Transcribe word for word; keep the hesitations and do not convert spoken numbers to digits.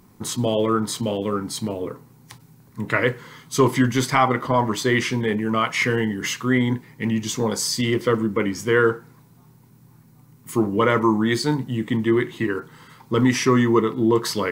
smaller and smaller and smaller. Okay, so if you're just having a conversation and you're not sharing your screen and you just want to see if everybody's there for whatever reason, you can do it here. Let me show you what it looks like.